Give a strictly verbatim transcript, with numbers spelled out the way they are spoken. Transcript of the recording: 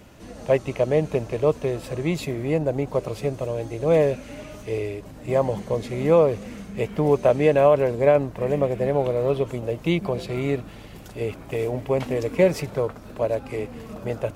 prácticamente entre lote de servicio y vivienda mil cuatrocientos noventa y nueve, eh, digamos, consiguió. Estuvo también ahora el gran problema que tenemos con el arroyo Pindaití, conseguir este, un puente del ejército para que mientras